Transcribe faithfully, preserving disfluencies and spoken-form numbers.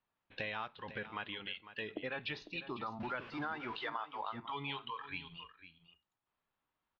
Il teatro per marionette era gestito da un burattinaio chiamato Antonio Torrini.